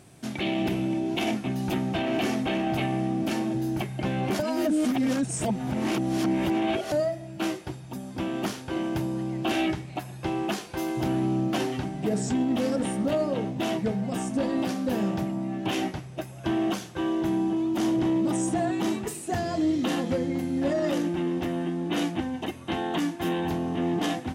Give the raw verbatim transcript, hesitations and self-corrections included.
Guess you better slow your Mustang down. Mustang Sally, my baby.